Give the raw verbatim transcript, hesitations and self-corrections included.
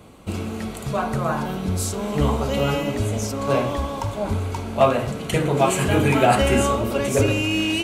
quattro anni. No, quattro anni. Sì. Vabbè, il tempo passa più per i gatti, insomma, praticamente.